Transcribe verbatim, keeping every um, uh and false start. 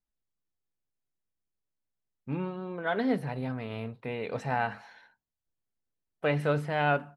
Mm, no necesariamente, o sea, pues, o sea.